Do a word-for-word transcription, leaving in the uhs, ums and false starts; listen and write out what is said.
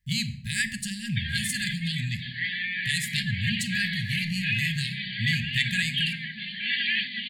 ఈ బ్యాట్ చాలా నాసిరకంగా ఉంది. కాస్త మంచి బ్యాట్ ఏది లేదా నీ దగ్గర ఇక్కడ?